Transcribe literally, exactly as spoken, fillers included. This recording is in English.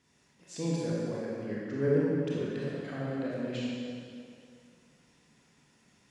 It seems, therefore, that we are driven to a different kind of definition.